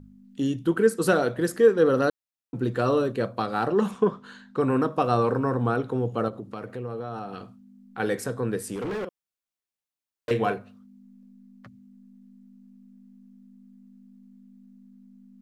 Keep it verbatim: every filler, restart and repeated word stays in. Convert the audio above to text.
¿Y tú crees, o sea, crees que de verdad es complicado de que apagarlo con un apagador normal como para ocupar que lo haga Alexa con decirle? ¿O da igual?